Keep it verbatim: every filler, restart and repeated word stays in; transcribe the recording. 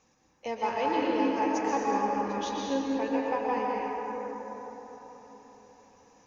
Er war einige Jahre als Kaplan in verschiedenen Kölner Pfarreien.